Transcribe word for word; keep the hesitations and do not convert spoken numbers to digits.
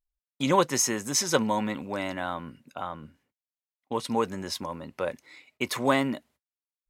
You know what this is? This is a moment when, um, um, well, it's more than this moment, but it's when